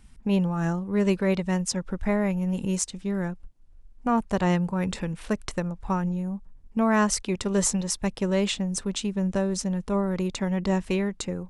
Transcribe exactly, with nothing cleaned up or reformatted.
Meanwhile, really great events are preparing in the east of Europe. Not that I am going to inflict them upon you, nor ask you to listen to speculations which even those in authority turn a deaf ear to.